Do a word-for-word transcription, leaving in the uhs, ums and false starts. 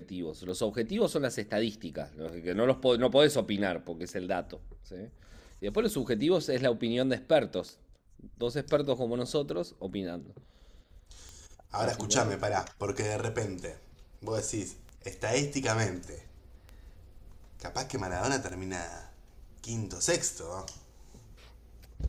objetivos. Los objetivos son las estadísticas, que no, los pod no podés opinar porque es el dato, ¿sí? Y después los subjetivos es la opinión de expertos. Dos expertos como nosotros opinando. Ahora escuchame, pará, porque de repente vos decís, estadísticamente, capaz que Maradona termina quinto, sexto, ¿no?